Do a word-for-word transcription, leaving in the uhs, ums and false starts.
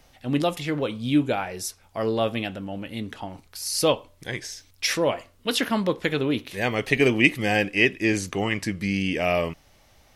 And we'd love to hear what you guys are loving at the moment in comics. So, nice. Troy, what's your comic book pick of the week? Yeah, my pick of the week, man, it is going to be um,